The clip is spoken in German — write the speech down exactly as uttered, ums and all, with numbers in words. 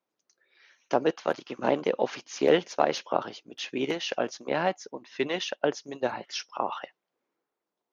Damit war die Gemeinde offiziell zweisprachig mit Schwedisch als Mehrheits- und Finnisch als Minderheitssprache.